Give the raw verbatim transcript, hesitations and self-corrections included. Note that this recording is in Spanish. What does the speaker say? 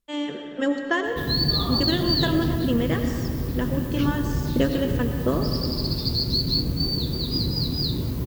Eh, me gustaron, yo creo que me gustaron más las primeras, las últimas creo que les faltó.